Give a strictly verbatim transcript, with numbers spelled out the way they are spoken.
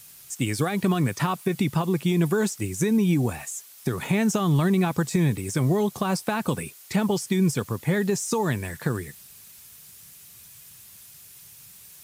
is ranked among the top fifty public universities in the U S Through hands-on learning opportunities and world-class faculty, Temple students are prepared to soar in their career.